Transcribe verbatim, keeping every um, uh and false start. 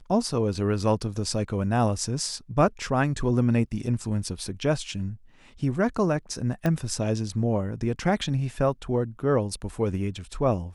Also as a result of the psychoanalysis, but trying to eliminate the influence of suggestion, he recollects and emphasizes more the attraction he felt toward girls before the age of twelve.